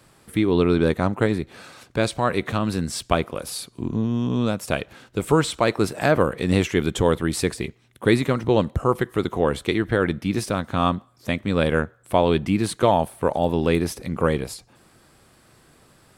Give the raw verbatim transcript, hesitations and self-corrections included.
feet will literally be like, I'm crazy. Best part, it comes in spikeless. Ooh, that's tight. The first spikeless ever in the history of the Tora three sixty. Crazy comfortable and perfect for the course. Get your pair at adidas dot com. Thank me later. Follow Adidas Golf for all the latest and greatest.